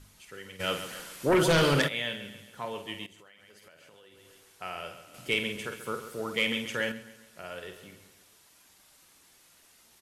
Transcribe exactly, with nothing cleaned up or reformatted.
streaming of Warzone and Call of Duty's ranked, especially uh, gaming tr- for, for gaming trend. Uh, if you